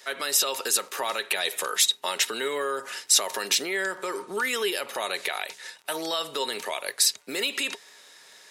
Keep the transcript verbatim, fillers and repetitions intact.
I describe myself as a product guy first. Entrepreneur, software engineer, but really a product guy. I love building products. Many people